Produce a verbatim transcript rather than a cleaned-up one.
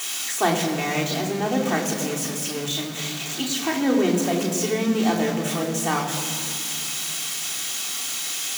Slides in marriage as another parts of the association. Each partner wins by considering the other before the self.